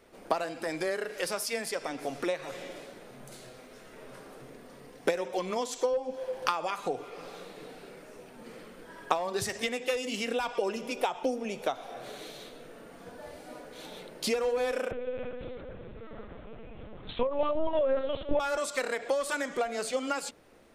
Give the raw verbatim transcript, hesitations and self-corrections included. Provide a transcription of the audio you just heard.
para entender esa ciencia tan compleja. Pero conozco abajo, a donde se tiene que dirigir la política pública. Quiero ver solo a uno de esos cuadros que reposan en planeación nacional.